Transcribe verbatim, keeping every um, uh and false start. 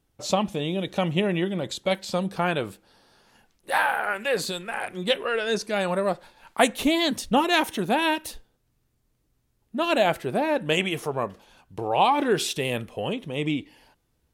something, you're going to come here and you're going to expect some kind of, ah, and this and that, and get rid of this guy and whatever else. I can't. Not after that. Not after that. Maybe from a broader standpoint, maybe